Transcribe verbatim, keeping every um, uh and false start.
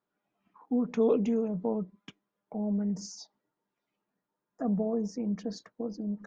Who told you about omens? The boy's interest was increasing.